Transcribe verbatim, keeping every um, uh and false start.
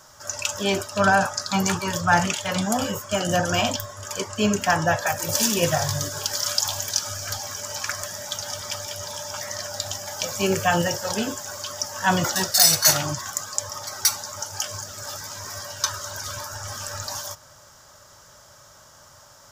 ये थोड़ा मैंने जो बारीक करी हूँ इसके अंदर मैं ये तीन कांदा काटी थी ये डाल दूँगी। ये तीन कांदे को भी हम इसमें फ्राई करेंगे।